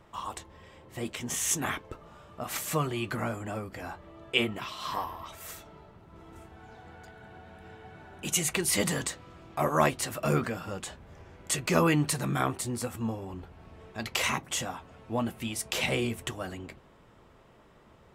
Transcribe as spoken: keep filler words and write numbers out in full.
Odd, they can snap a fully grown ogre in half. It is considered a rite of ogrehood to go into the Mountains of Morn and capture one of these cave-dwelling